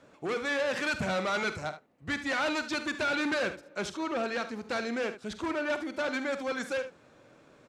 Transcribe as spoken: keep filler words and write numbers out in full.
وهذه اخرتها معناتها بيتي على جدي تعليمات. شكون اللي يعطي في التعليمات؟ شكون اللي يعطي في التعليمات واللي